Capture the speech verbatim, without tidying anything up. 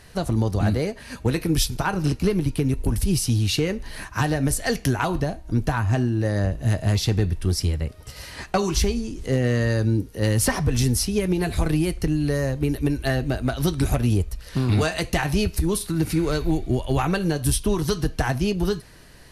في الموضوع هذايا، ولكن باش نتعرض للكلام اللي كان يقول فيه سي هشام على مساله العوده نتاع هالشباب التونسي هذا. اول شيء سحب الجنسيه من الحريات من من ضد الحريات والتعذيب في وسط في وعملنا دستور ضد التعذيب وضد